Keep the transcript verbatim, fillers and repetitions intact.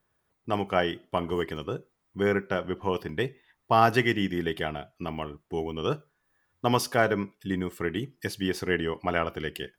നമുക്കായി പങ്കുവയ്ക്കുന്നത് വേറിട്ട വിഭവത്തിൻ്റെ പാചക രീതിയിലേക്കാണ് നമ്മൾ പോകുന്നത്. നമസ്കാരം Linu Freddy, S B S radio മലയാളത്തിലേക്ക്